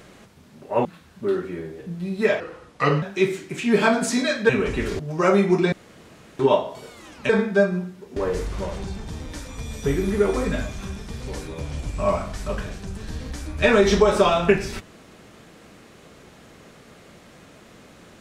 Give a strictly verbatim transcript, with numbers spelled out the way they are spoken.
Well, we're reviewing it. Yeah. Um, if if you haven't seen it, then anyway, give it. Rami Woodland. What? And then wait, come on. Are you gonna give it away now? Well, all right. Okay. Anyway, it's your boy Simon.